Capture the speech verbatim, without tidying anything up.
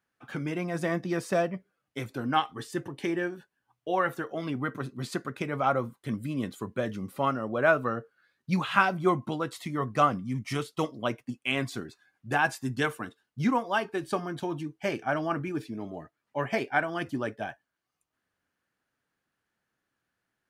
committing, as Anthea said, if they're not reciprocative, or if they're only reciprocative out of convenience for bedroom fun or whatever, you have your bullets to your gun. You just don't like the answers. That's the difference. You don't like that someone told you, hey, I don't want to be with you no more. Or, hey, I don't like you like that.